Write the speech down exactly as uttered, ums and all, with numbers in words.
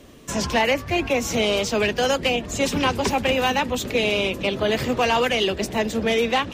Se esclarezca y que se, sobre todo que si es una cosa privada, pues que, que el colegio colabore en lo que está en su medida.